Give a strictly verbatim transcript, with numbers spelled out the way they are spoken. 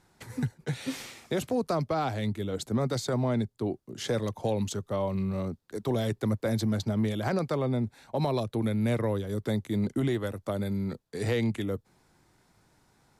Jos puhutaan päähenkilöistä, me on tässä jo mainittu Sherlock Holmes, joka on, tulee eittämättä ensimmäisenä mieleen. Hän on tällainen omalaatuinen nero ja jotenkin ylivertainen henkilö.